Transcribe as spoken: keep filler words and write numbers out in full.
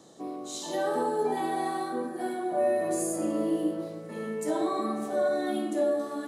Show them the mercy they don't find on